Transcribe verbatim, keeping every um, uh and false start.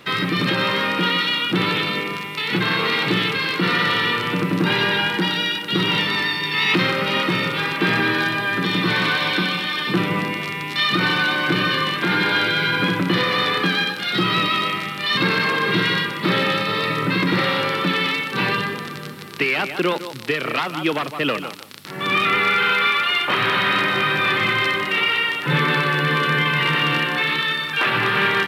Teatro de Radio Barcelona.